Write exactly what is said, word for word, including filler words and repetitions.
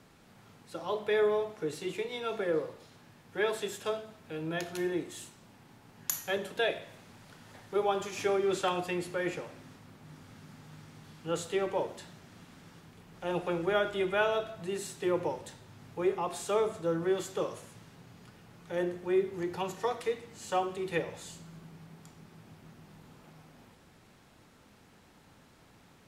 the out barrel, precision inner barrel, rail system, and mag release. And today, we want to show you something special, the steel bolt. And when we are developed this steel bolt, we observe the real stuff, and we reconstructed some details.